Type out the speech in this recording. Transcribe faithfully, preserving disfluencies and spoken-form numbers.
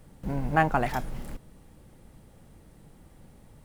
นั่งก่อนเลยครับ